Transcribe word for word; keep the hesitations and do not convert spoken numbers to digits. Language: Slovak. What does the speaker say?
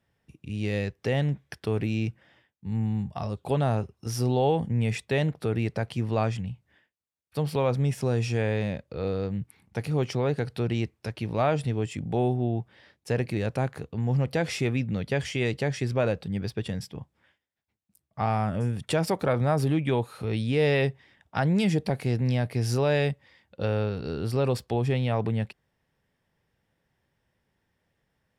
je ten, ktorý mm, ale koná zlo, než ten, ktorý je taký vlažný. V tom slova zmysle, že um, takého človeka, ktorý je taký vlážny voči Bohu, cerkvi a tak, možno ťažšie vidno, ťažšie, ťažšie zbadať to nebezpečenstvo. A častokrát v nás v ľuďoch je, a nie že také nejaké zlé, uh, zlé rozpoloženie alebo nejaké